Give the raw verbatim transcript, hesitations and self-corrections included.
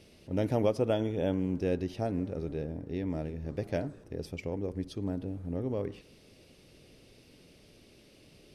Und dann kam Gott sei Dank ähm, der Dechant, also der ehemalige Herr Becker, der ist verstorben, der auf mich zu meinte, Herr Neugebauer, ich